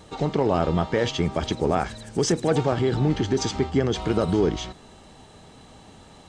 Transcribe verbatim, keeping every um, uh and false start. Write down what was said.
controlar uma peste em particular, você pode varrer muitos desses pequenos predadores.